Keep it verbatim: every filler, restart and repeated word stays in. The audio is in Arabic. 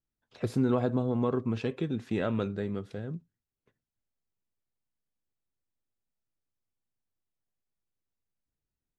تحس ان الواحد مهما مر بمشاكل في امل دايما، فاهم؟